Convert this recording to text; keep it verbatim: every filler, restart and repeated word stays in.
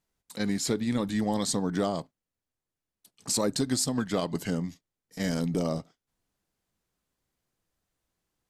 and he said, you know, do you want a summer job? So I took a summer job with him, and uh,